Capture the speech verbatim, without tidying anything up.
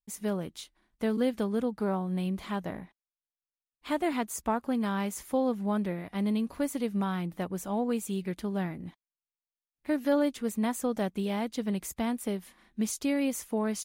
this village, there lived a little girl named Heather. Heather had sparkling eyes full of wonder and an inquisitive mind that was always eager to learn. Her village was nestled at the edge of an expansive, mysterious forest